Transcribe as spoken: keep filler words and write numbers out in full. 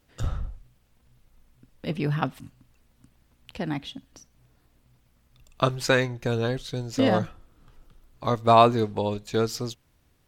if you have connections. I'm saying connections yeah. are are valuable just as